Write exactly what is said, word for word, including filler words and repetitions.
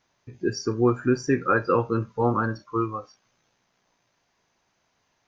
Gift ist sowohl flüssig als auch in Form eines Pulvers.